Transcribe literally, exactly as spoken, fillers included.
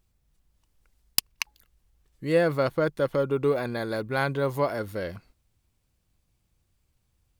wuieve ƒe teƒeɖoɖo ene le blaadre vɔ eve.